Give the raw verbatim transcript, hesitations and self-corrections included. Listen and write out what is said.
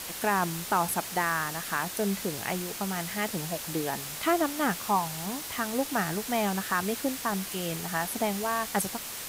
กรัมต่อสัปดาห์นะคะจนถึงอายุประมาณ ห้าถึงหก เดือนถ้าน้ำหนักของทั้งลูกหมาลูกแมวนะคะไม่ขึ้นตามเกณฑ์นะคะแสดงว่าอาจจะต้อง